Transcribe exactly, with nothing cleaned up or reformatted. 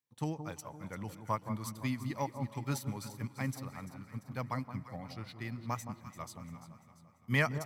So als auch in der Luftfahrtindustrie wie auch im Tourismus, im Einzelhandel und in der Bankenbranche stehen Massenentlassungen an. Mehr als